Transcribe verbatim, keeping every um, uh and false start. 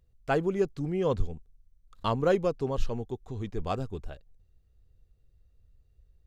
তাই বলিয়া তুমি অধম, আমরাই বা তোমার সমকক্ষ হইতে বাধা কোথায়?